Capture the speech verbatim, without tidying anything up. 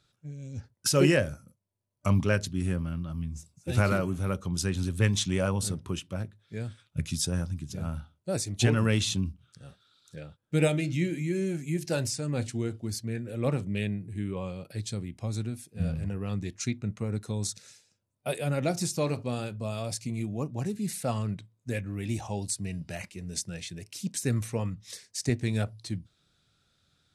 Uh, so yeah, I'm glad to be here, man. I mean, we've had our, we've had our conversations. Eventually, I also yeah. pushed back. Yeah, like you say, I think it's yeah. our That's generation. Yeah, yeah. But I mean, you you've you've done so much work with men. A lot of men who are H I V positive uh, mm. and around their treatment protocols. I, and I'd like to start off by by asking you, what what have you found that really holds men back in this nation, that keeps them from stepping up to